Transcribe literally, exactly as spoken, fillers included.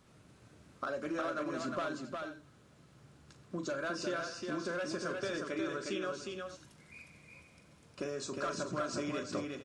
a la querida banda municipal. Muchas gracias, y muchas gracias a ustedes, queridos vecinos, que de sus casas puedan seguir esto.